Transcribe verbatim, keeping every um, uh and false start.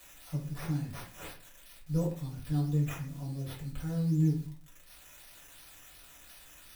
of the plan, built on a foundation almost entirely new